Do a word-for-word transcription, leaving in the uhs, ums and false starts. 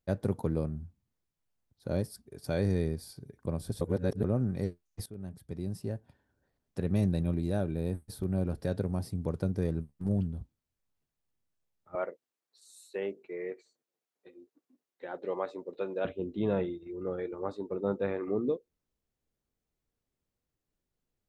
Teatro Colón. ¿Sabes? ¿Sabes? ¿Conoces Sócrates de Colón? Es es una experiencia tremenda, inolvidable. Es uno de los teatros más importantes del mundo. A ver, sé que es el teatro más importante de Argentina y uno de los más importantes del mundo.